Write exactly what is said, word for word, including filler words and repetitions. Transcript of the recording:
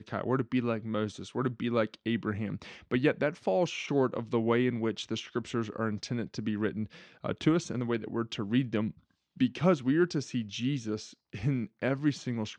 Cat. We're to be like Moses. We're to be like Abraham. But yet that falls short of the way in which the scriptures are intended to be written uh, to us and the way that we're to read them, because we are to see Jesus in every single scripture.